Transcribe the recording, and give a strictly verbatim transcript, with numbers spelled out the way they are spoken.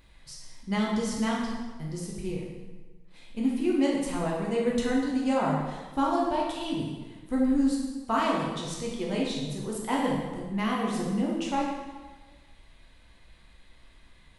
now dismounted and disappeared. In a few minutes, however, they returned to the yard, followed by Katy, from whose violent gesticulations it was evident that matters of no trifle